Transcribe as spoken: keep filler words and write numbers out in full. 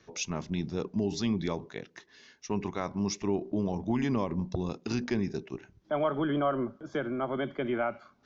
na Avenida Mouzinho de Albuquerque. João Trocado mostrou um orgulho enorme pela recandidatura. É um orgulho enorme ser novamente candidato